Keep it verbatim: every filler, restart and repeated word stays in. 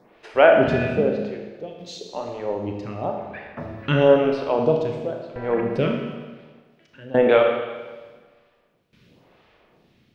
fret, which refers to dots on your guitar, and or dotted frets on your guitar, and then go